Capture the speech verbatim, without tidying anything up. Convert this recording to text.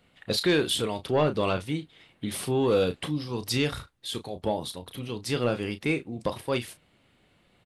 Est-ce que, selon toi, dans la vie, il faut euh, toujours dire ce qu'on pense, donc toujours dire la vérité, ou parfois il faut...